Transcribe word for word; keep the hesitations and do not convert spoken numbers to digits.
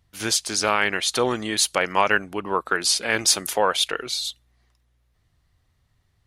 This design are still in use by modern woodworkers and some foresters.